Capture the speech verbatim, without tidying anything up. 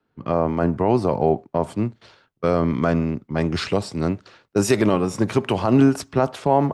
äh, meinen Browser au- offen, ähm, meinen, meinen geschlossenen. Das ist ja genau, das ist eine Kryptohandelsplattform,